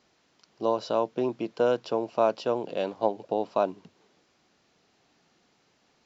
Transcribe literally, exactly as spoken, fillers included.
Law Shau Ping Peter Chong Fah Cheong and Ho Poh Fun